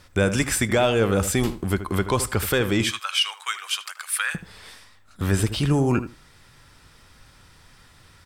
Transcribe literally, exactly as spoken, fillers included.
להדליק סיגריה ולשים, ו- וכוס קפה, והיא שותה שוקו, היא לא שותה קפה, וזה כאילו...